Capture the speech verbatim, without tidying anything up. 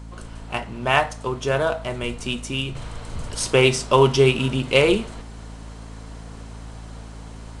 at Matt Ojeda, M A T T space O J E D A.